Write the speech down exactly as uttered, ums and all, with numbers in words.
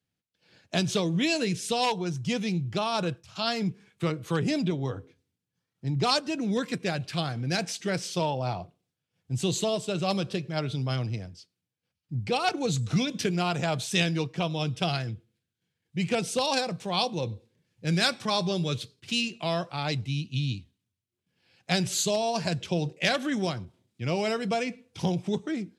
And so really, Saul was giving God a time for, for him to work. And God didn't work at that time, and that stressed Saul out. And so Saul says, I'm going to take matters in my own hands. God was good to not have Samuel come on time because Saul had a problem, and that problem was P R I D E. And Saul had told everyone, you know what, everybody? Don't worry.